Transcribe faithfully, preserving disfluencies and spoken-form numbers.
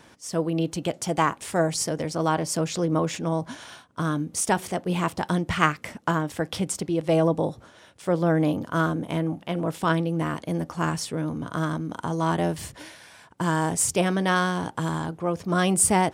So we need to get to that first. So there's a lot of social emotional um, stuff that we have to unpack uh, for kids to be available for learning. Um, and, and we're finding that in the classroom. Um, a lot of uh, stamina, uh, growth mindset,